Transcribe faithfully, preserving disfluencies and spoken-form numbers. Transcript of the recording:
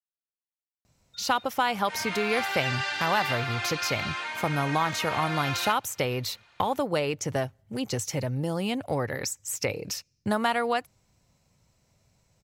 Shopify helps you do your thing, however you cha-ching. From the launch your online shop stage, all the way to the we just hit a million orders stage. No matter what